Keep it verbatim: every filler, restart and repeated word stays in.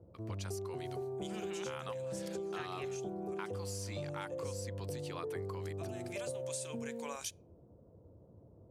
počas covidu. Áno. A ako si, ako si pocítila ten covid? Ale jak výraznou posilou bude kolář.